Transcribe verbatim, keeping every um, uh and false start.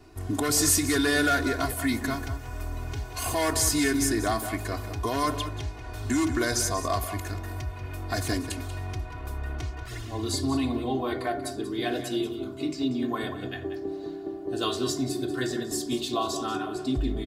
Nkosi sikelela iAfrika. God sien South Africa. God, do bless South Africa. I thank you. Well, this morning we all woke up to the reality of a completely new way of living. As I was listening to the President's speech last night, I was deeply moved.